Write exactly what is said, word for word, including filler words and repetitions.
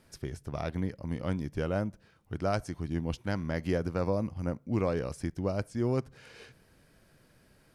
fészt vágni, ami annyit jelent, hogy látszik, hogy ő most nem megjedve van, hanem uralja a szituációt.